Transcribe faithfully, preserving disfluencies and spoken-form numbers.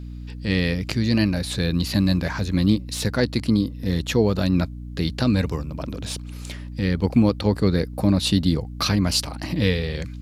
えー、きゅうじゅうねんだい末にせんねんだい初めに世界的に、えー、超話題になっていたメルボルンのバンドです。えー、僕も東京でこの シーディー を買いました。えー